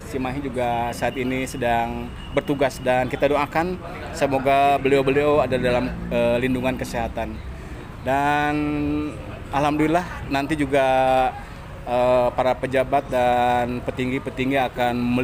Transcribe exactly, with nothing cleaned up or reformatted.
Cimahi juga saat ini sedang bertugas dan kita doakan semoga beliau-beliau ada dalam uh, lindungan kesehatan. Dan alhamdulillah nanti juga uh, para pejabat dan petinggi-petinggi akan